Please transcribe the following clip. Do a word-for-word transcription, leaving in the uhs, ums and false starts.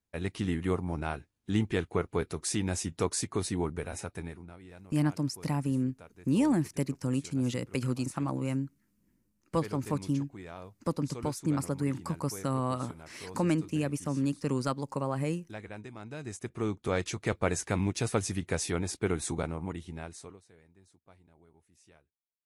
El equilibrio hormonal limpia el cuerpo de toxinas y tóxicos y volverás a tener una vida normal. Ja na tom strávim nie len vtedy to líčenie, že päť hodín sa malujem. Potom fotím, potom to postím a sledujem kokos komenty, aby som niektorú zablokovala, hej. La gran demanda de este producto ha hecho que aparezcan muchas falsificaciones, pero el Suganorm original solo se vende en su página web oficial.